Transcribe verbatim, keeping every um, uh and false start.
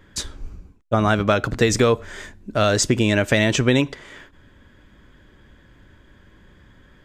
gone live about a couple days ago, uh, speaking in a financial meeting.